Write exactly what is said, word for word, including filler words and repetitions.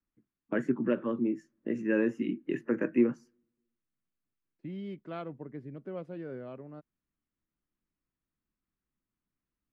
A ver si cumpla todas mis necesidades y, y expectativas. Sí, claro, porque si no te vas a llevar una